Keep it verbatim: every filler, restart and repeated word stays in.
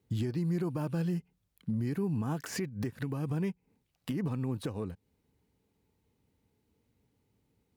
यदि मेरो बाबाले मेरो मार्कसिट देख्नुभयो भने के भन्नुहुन्छ होला?